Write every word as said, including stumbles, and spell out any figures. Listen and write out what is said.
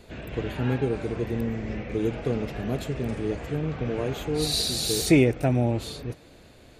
Corrígeme, pero creo que tiene un proyecto en Los Camacho, tiene ampliación, ¿cómo va eso? Sí, estamos,